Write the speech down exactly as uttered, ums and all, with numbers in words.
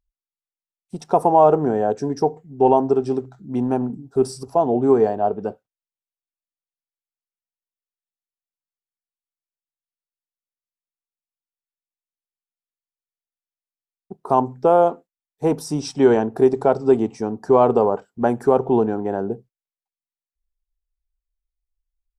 Hiç kafam ağrımıyor ya. Çünkü çok dolandırıcılık, bilmem hırsızlık falan oluyor yani harbiden. Kampta hepsi işliyor yani. Kredi kartı da geçiyorsun. Q R da var. Ben Q R kullanıyorum genelde.